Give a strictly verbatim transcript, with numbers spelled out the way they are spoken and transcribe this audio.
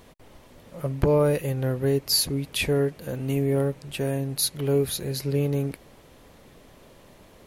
A boy in a red sweatshirt and New York Giants gloves is leaning